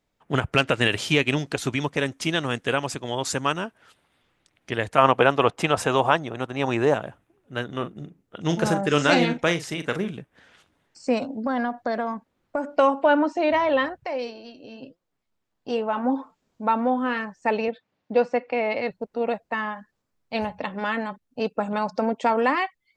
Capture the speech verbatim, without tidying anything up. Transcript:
Unas plantas de energía que nunca supimos que eran chinas, nos enteramos hace como dos semanas que las estaban operando los chinos hace dos años y no teníamos idea. Na- no- nunca se No, enteró nadie en el sí, país, sí, terrible. sí, bueno, pero pues todos podemos seguir adelante y, y, y vamos, vamos a salir. Yo sé que el futuro está en nuestras manos y pues me gustó mucho hablar